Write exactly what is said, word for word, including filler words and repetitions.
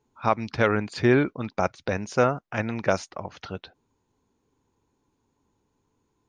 haben Terence Hill und Bud Spencer einen Gastauftritt.